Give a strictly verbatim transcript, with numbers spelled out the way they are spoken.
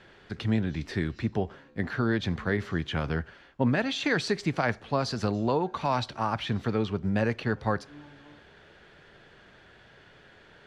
the community too. People encourage and pray for each other. Well, Medi-Share sixty-five plus is a low-cost option for those with Medicare Parts